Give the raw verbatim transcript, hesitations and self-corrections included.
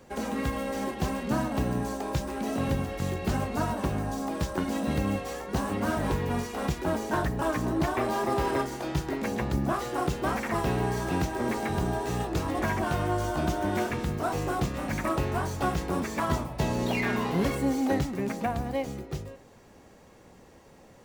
Listen, everybody,